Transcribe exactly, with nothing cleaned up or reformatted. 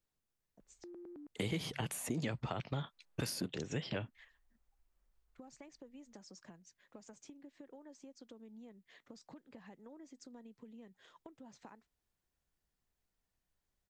Ich als Seniorpartner? Bist du dir sicher? Du hast längst bewiesen, dass du es kannst. Du hast das Team geführt, ohne es je zu dominieren. Du hast Kunden gehalten, ohne sie zu manipulieren. Und du hast Verantwortung.